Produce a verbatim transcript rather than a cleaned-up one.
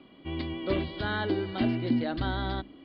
Dos almas que se aman.